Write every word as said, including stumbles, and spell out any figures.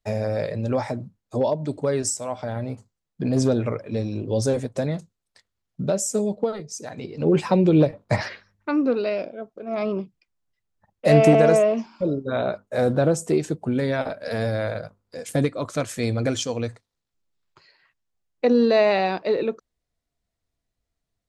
آه ان الواحد هو قبضه كويس صراحة يعني، بالنسبة للر- للوظائف التانية. بس هو كويس يعني، نقول الحمد لله. الحمد لله، ربنا يعينك. انت درست آه ولا- آه، درست ايه في الكلية؟ آه فادك اكتر في مجال شغلك؟ ال-